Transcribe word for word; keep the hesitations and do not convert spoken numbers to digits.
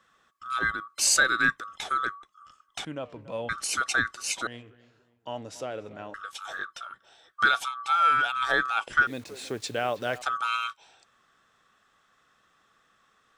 Tune up a bow, take the string on the side of the mount. I meant to switch it out. That